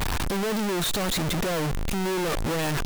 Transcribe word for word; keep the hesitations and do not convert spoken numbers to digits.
Already you're starting to go, you know not where.